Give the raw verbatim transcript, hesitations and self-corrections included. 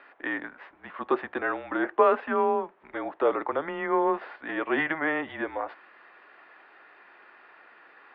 Eh, disfruto así tener un breve espacio, me gusta hablar con amigos, eh, reírme y demás.